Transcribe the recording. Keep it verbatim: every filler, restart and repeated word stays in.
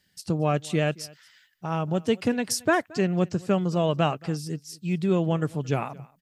to watch yet um, what they can expect and what the film is all about, because it's you do a wonderful job.